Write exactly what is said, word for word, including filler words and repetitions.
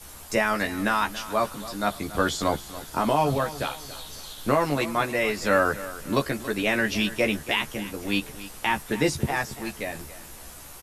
Down a notch. Welcome to Nothing Personal. I'm all worked up. Normally Mondays are looking for the energy, getting back into the week after this past weekend.